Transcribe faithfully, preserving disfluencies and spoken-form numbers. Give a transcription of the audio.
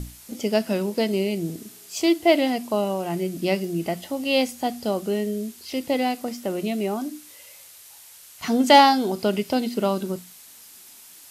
제가 결국에는 실패를 할 거라는 이야기입니다. 초기의 스타트업은 실패를 할 것이다. 왜냐면 당장 어떤 리턴이 돌아오는 것